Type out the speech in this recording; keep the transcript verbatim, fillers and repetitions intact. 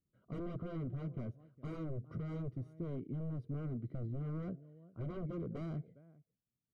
I'm not creating a podcast. I am trying to stay in this moment because you know what? I don't get it back.